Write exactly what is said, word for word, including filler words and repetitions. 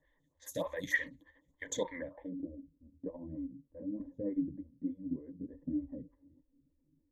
starvation. You're talking about people dying. They don't want to say the big D word, but they're saying, hey,